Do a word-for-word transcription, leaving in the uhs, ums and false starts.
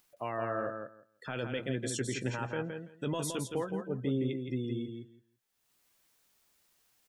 are kind of making the distribution happen. The most important would be the